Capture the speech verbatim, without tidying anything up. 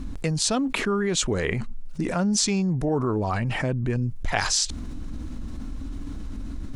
In some curious way, the unseen borderline had been passed.